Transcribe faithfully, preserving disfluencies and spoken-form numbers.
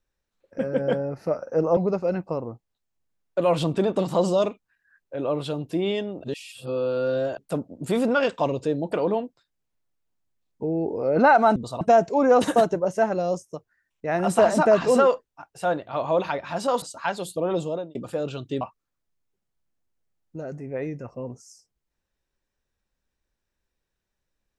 آه فالأرجنتين موجودة في أنهي قارة؟ الارجنتين؟ انت بتهزر. الارجنتين مش في... طب في في دماغي قارتين ممكن اقولهم و... لا، ما انت بصراحه. انت هتقول يا اسطى تبقى سهلة يا اسطى. يعني انت اصل حاسس انت حاسس هتقول. ثاني ه- هقول حاجه. حاسس حاسس استراليا صغيره ان يبقى فيها ارجنتين. لا، دي بعيدة خالص.